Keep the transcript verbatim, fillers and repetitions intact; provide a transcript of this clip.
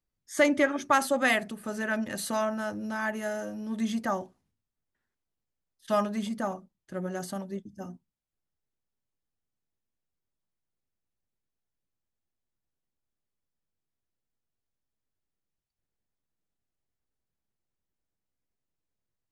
sem ter um espaço aberto, fazer a minha- só na, na área no digital. Só no digital. Trabalhar só no digital.